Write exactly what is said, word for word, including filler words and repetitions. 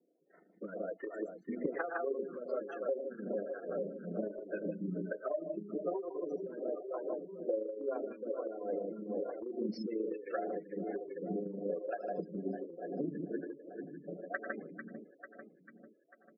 But you can have those traffic.